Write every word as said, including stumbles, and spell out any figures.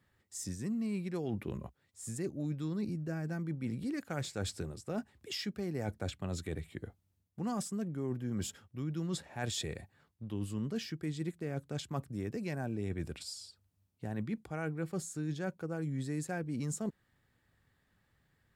sizinle ilgili olduğunu, size uyduğunu iddia eden bir bilgiyle karşılaştığınızda bir şüpheyle yaklaşmanız gerekiyor. Bunu aslında gördüğümüz, duyduğumuz her şeye dozunda şüphecilikle yaklaşmak diye de genelleyebiliriz. Yani bir paragrafa sığacak kadar yüzeysel bir insan